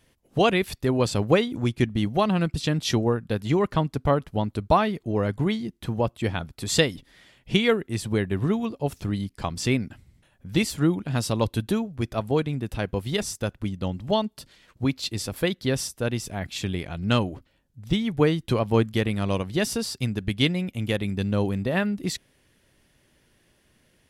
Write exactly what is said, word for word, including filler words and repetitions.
What if there was a way we could be one hundred percent sure that your counterpart want to buy or agree to what you have to say? Here is where the rule of three comes in. This rule has a lot to do with avoiding the type of yes that we don't want, which is a fake yes that is actually a no. The way to avoid getting a lot of yeses in the beginning and getting the no in the end is